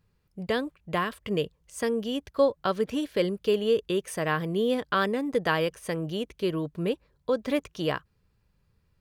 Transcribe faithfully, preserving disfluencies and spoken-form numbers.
डंक डैफ्ट ने संगीत को अवधी फ़िल्म के लिए एक सराहनीय आनंददायक संगीत के रूप में उद्धृत किया।